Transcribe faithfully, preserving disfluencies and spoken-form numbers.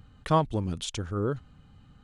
compliments to her.